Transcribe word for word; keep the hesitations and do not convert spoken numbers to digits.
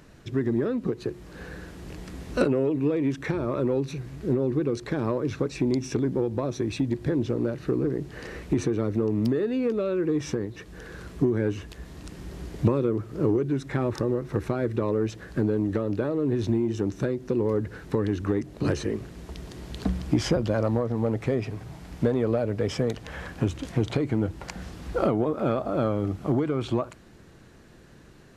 As Brigham Young puts it, an old lady's cow, an old, an old widow's cow is what she needs to live. Old Bosley, she depends on that for a living. He says, I've known many a Latter-day Saint who has bought a, a widow's cow from her for five dollars and then gone down on his knees and thanked the Lord for his great blessing. He said that on more than one occasion. Many a Latter-day Saint has, has taken the, uh, uh, uh, a widow's